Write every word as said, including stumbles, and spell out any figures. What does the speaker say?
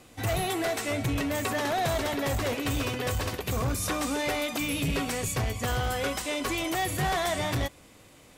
नज़र लगई न तो सुहेड़ी न सजाए कंजी नज़र।